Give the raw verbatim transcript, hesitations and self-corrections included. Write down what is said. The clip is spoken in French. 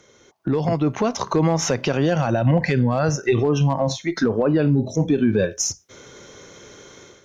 Laurent Depoitre commence sa carrière à la Montcainoise et rejoint ensuite le Royal Moucron Péruwelz.